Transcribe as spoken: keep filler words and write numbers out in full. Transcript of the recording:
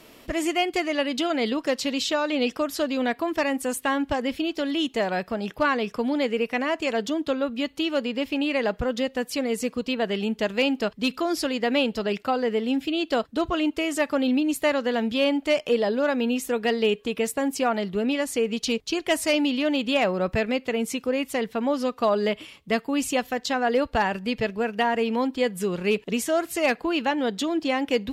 Presidente della Regione Luca Ceriscioli, nel corso di una conferenza stampa, ha definito l'iter con il quale il Comune di Recanati ha raggiunto l'obiettivo di definire la progettazione esecutiva dell'intervento di consolidamento del Colle dell'Infinito dopo l'intesa con il Ministero dell'Ambiente e l'allora Ministro Galletti, che stanziò nel duemilasedici circa sei milioni di euro per mettere in sicurezza il famoso colle da cui si affacciava Leopardi per guardare i Monti Azzurri, risorse a cui vanno aggiunti anche due